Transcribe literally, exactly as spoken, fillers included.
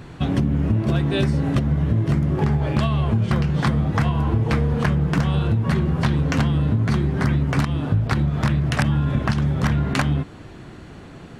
Like this. Long, short, short, long, short. One, two, three, one, two, three, one, two, three, one, two, three, one.